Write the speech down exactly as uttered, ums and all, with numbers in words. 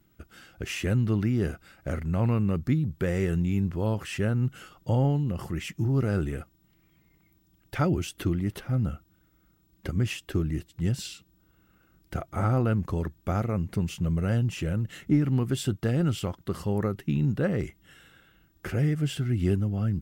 a chandelier er nonnen a bee bay an yin boch shen on a chrish urelia. Towers tuliet hanna, ta mish tuliet nis. Ta alem cor barantons nam renshen, eer me visse denes och de chorad heen day. Crevis er yin a wine